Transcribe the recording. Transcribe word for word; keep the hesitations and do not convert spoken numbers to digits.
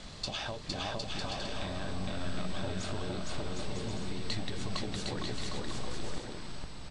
will help you out, and uh, hopefully it won't be too difficult for you.